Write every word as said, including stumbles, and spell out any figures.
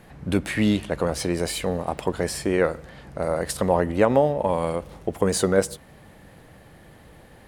Depuis, la commercialisation a progressé euh, euh, extrêmement régulièrement. Euh, au premier semestre,